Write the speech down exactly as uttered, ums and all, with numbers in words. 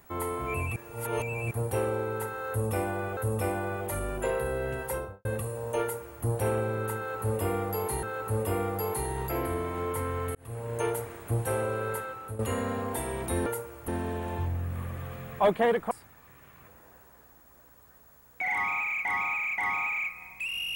Okay to cross.